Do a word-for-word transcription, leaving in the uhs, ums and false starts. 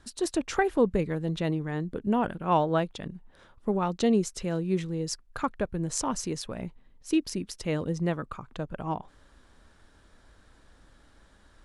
was just a trifle bigger than Jenny Wren, but not at all like Jenny. For while Jenny's tail usually is cocked up in the sauciest way, Seep Seep's tail is never cocked up at all.